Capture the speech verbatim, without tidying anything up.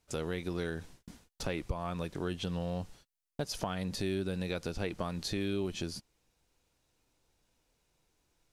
the regular Tightbond, like the original. That's fine too. Then they got the Tightbond two, which is